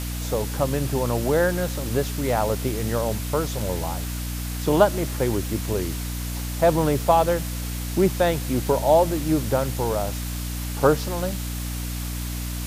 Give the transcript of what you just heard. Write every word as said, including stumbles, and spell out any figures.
So come into an awareness of this reality in your own personal life. So let me pray with you, please. Heavenly Father, we thank you for all that you've done for us personally,